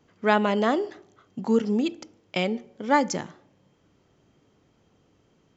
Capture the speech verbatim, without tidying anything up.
Ramanand, Gurmeet and Raja.